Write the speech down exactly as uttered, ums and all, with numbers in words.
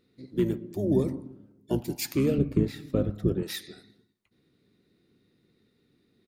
binne poer om't it skealik is foar it toerisme.